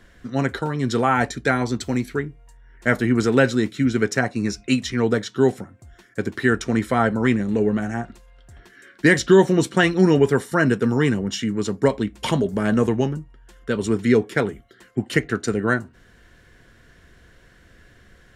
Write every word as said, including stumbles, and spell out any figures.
one occurring in July two thousand twenty-three, after he was allegedly accused of attacking his eighteen-year-old ex-girlfriend at the Pier twenty-five Marina in Lower Manhattan. The ex-girlfriend was playing Uno with her friend at the marina when she was abruptly pummeled by another woman that was with Vio Kelly, who kicked her to the ground.